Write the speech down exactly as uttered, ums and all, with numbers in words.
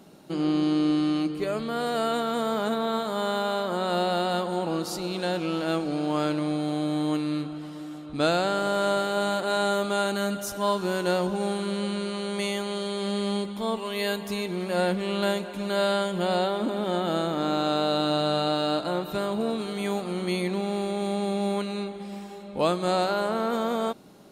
كما أرسل الأولون ما آمنت قبلهم من قرية أهلكناها أفهم يؤمنون وما